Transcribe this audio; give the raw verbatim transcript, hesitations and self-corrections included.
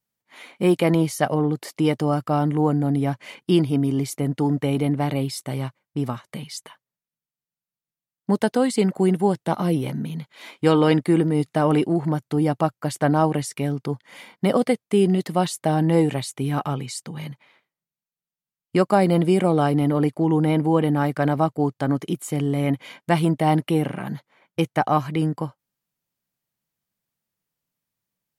Eikä niissä ollut tietoakaan luonnon ja inhimillisten tunteiden väreistä ja vivahteista. Mutta toisin kuin vuotta aiemmin, jolloin kylmyyttä oli uhmattu ja pakkasta naureskeltu, ne otettiin nyt vastaan nöyrästi ja alistuen. Jokainen virolainen oli kuluneen vuoden aikana vakuuttanut itselleen vähintään kerran, että ahdinko,